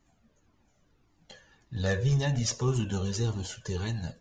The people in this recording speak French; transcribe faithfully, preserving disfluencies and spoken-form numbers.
La Vina dispose de réserves souterraines.